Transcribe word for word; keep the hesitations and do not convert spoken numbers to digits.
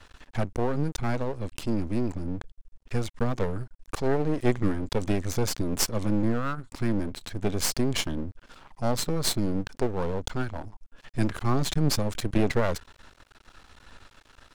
had borne the title of King of England, his brother, clearly ignorant of the existence of a nearer claimant to the distinction, also assumed the royal title, and caused himself to be addressed